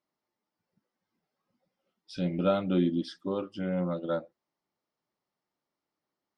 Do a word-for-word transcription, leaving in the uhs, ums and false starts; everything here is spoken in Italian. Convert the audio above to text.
sembrandogli di scorgere una gran